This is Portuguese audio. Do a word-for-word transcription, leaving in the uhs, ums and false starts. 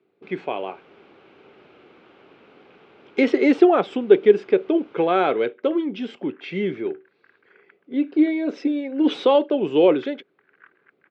O que falar? Esse, esse é um assunto daqueles que é tão claro, é tão indiscutível e que, assim, nos salta aos olhos. Gente,